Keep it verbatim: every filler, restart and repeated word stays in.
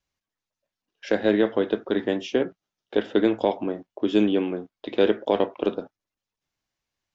Шәһәргә кайтып кергәнче, керфеген какмый, күзен йоммый, текәреп карап торды.